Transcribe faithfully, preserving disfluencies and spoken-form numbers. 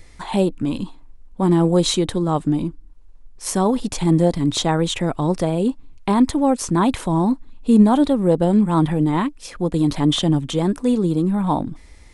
hate me when I wish you to love me." So he tended and cherished her all day, and towards nightfall, he knotted a ribbon round her neck with the intention of gently leading her home.